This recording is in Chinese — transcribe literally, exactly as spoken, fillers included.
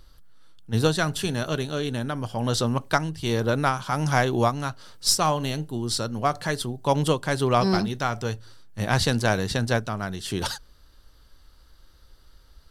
你说像去年二零二一年那么红的什么钢铁人啊、航海王啊、少年股神，我要开除工作、开除老板一大堆。哎、嗯欸，啊，现在呢？现在到哪里去了？